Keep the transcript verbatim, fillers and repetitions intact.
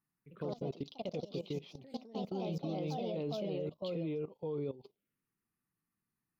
cosmetic applications, including hair care oil.